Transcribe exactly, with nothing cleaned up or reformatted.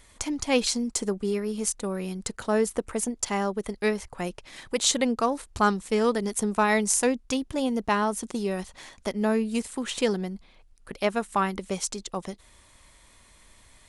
Temptation to the weary historian to close the present tale with an earthquake, which should engulf Plumfield and its environs so deeply in the bowels of the earth that no youthful Schliemann could ever find a vestige of it.